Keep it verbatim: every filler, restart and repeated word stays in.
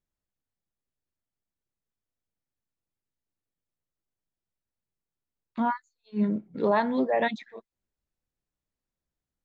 Ah, sim. Lá no lugar onde